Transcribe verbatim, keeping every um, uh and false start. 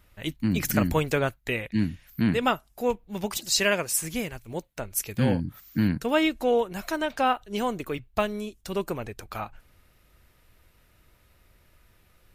い, いくつかのポイントがあって、うんうん、で、まあ、こう、僕ちょっと知らなかったすげえなと思ったんですけど、うんうん、とはいえ、こう、なかなか日本でこう一般に届くまでとか、